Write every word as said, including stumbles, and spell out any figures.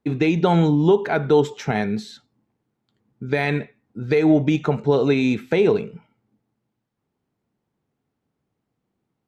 if they don't look at those trends, then they will be completely failing.